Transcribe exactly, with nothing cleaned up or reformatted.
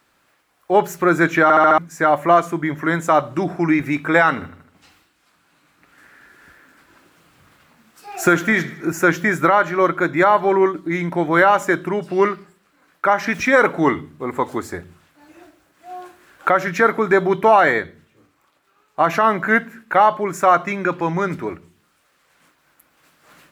optsprezece ani se afla sub influența duhului viclean. Să știți, să știți, dragilor, că diavolul îi încovoiase trupul ca și cercul îl făcuse. Ca și cercul de butoaie. Așa încât capul să atingă pământul.